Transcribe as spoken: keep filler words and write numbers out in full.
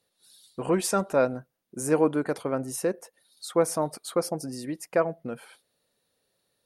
Rue Sainte-Anne, zéro deux, quatre-vingt-dix-sept, soixante, soixante-dix-huit, quarante-neuf.